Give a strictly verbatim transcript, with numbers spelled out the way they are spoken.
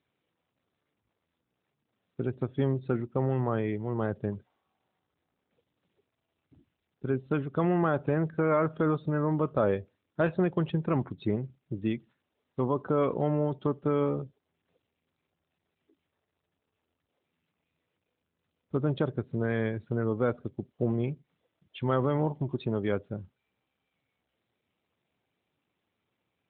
Trebuie să fim, să jucăm mult mai, mult mai atent. Trebuie să jucăm mult mai atent, că altfel o să ne luăm bătaie. Hai să ne concentrăm puțin, zic. Că văd că omul tot... Tot încearcă să ne, să ne lovească cu pumnii și mai avem oricum puțină viață.